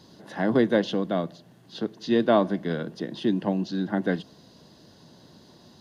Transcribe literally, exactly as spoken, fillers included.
才会再收到接到这个简讯通知，他再